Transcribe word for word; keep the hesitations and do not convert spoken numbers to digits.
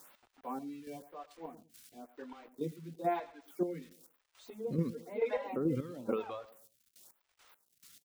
Finally, I caught one after my dick of a dad destroyed it. See you later. Mm. Amen. Early buck.